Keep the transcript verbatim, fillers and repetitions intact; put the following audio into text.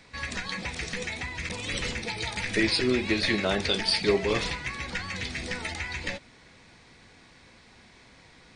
Basically gives you nine times skill buff.